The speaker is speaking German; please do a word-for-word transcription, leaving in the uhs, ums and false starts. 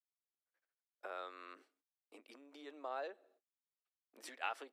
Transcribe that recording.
ähm, in Indien mal, in Südafrika